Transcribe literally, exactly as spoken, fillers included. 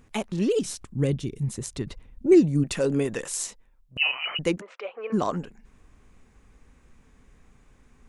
At least, Reggie insisted. Will you tell me this? They've been staying in London.